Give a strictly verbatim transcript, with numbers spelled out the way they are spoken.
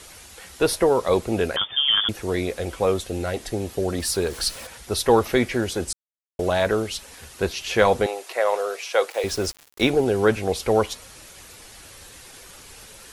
The store opened in eighteen eighty-three and closed in nineteen forty-six. The store features its ladders, the shelving, counters, showcases, even the original store